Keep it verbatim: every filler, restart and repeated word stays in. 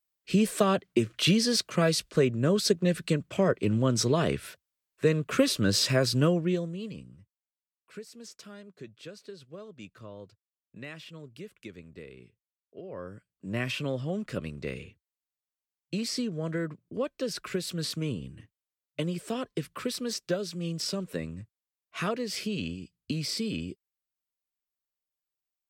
He thought if Jesus Christ played no significant part in one's life, then Christmas has no real meaning. Christmas time could just as well be called National Gift-Giving Day or National Homecoming Day. E C wondered, what does Christmas mean? And he thought if Christmas does mean something, how does he, E C,